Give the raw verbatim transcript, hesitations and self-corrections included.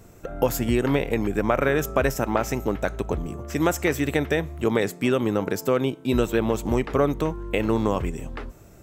o seguirme en mis demás redes para estar más en contacto conmigo. Sin más que decir, gente, yo me despido, mi nombre es Tony y nos vemos muy pronto en un nuevo video.